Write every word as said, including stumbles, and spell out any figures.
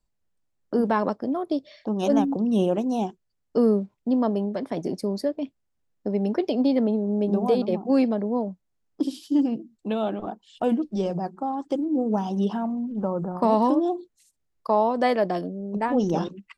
Ừ, bà bà cứ nốt đi. Tôi nghĩ là Ơn- cũng nhiều đó nha. ừ, nhưng mà mình vẫn phải dự trù trước ấy, bởi vì mình quyết định đi là mình mình Đúng rồi, đi đúng để rồi. vui mà, đúng không? Đúng rồi, đúng rồi. Ôi, lúc về bà có tính mua quà gì không, đồ đồ các thứ Có á? có đây là đang Mua đang gì kiểu vậy?